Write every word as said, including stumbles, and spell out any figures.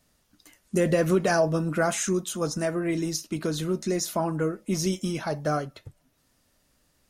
Their debut album, "Grassroots", was never released because Ruthless founder Eazy-E had died.